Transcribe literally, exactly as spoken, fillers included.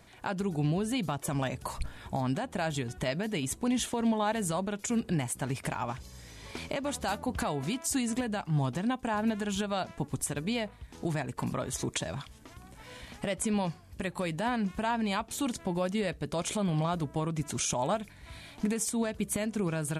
a drugu muze i baca mleko. Onda traži od tebe da ispuniš formulare za obračun nestalih krava. E baš tako kao u vicu izgleda moderna pravna država poput Srbije u velikom broju slučajeva. Recimo, pre koji dan pravni apsurd pogodio je petočlanu mladu porodicu Šolar, gde su u epicentru razra